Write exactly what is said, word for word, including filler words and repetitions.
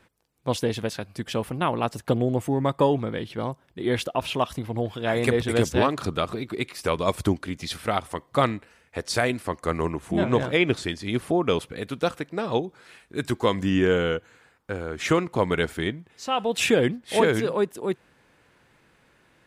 was deze wedstrijd natuurlijk zo van, nou, laat het kanonnenvoer maar komen, weet je wel. De eerste afslachting van Hongarije ik in heb, deze ik wedstrijd. Ik heb lang gedacht, ik, ik stelde af en toe een kritische vraag van, kan het zijn van kanonnenvoer ja, nog ja. enigszins in je voordeel spelen? En toen dacht ik, nou, toen kwam die, uh, uh, Sean kwam er even in. Sabelt Schön, ooit, ooit, ooit